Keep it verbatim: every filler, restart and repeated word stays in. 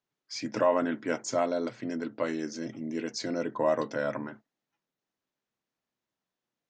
Si trova nel piazzale alla fine del paese, in direzione Recoaro Terme.